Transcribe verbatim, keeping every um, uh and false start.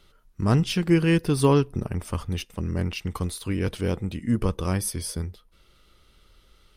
Manche Geräte sollten einfach nicht von Menschen konstruiert werden, die über dreißig sind.